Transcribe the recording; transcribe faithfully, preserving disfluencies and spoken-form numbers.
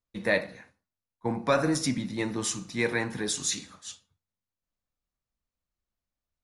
Solitaria, con padres dividiendo su tierra entre sus hijos.